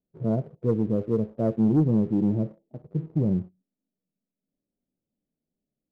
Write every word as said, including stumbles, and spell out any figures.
Pfad, der sich aus ihrer zweiten Lesung ergeben hat, akzeptieren.